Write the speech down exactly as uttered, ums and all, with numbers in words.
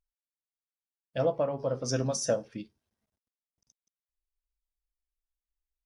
Ela parou para fazer uma selfie.